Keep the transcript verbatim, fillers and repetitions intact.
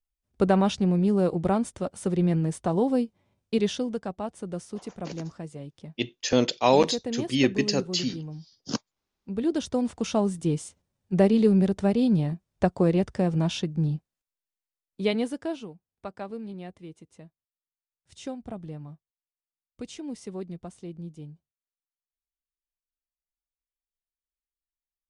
По-домашнему милое убранство современной столовой и решил докопаться до сути проблем хозяйки. It turned out to be a bitter tea. Блюда, что он вкушал здесь, дарили умиротворение, такое редкое в наши дни. Я не закажу, пока вы мне не ответите. В чем проблема? Почему сегодня последний день?